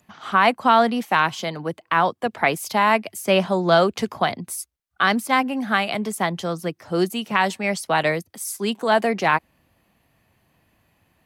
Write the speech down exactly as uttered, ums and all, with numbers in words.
High quality fashion without the price tag. Say hello to Quince. I'm snagging high-end essentials like cozy cashmere sweaters, sleek leather jackets.